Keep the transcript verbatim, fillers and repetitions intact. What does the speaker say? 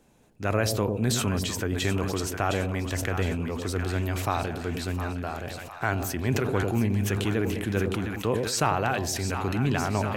Del resto nessuno ci sta dicendo cosa sta realmente accadendo, cosa bisogna fare, dove bisogna andare. Anzi, mentre qualcuno inizia a chiedere di chiudere tutto, Sala, il sindaco di Milano,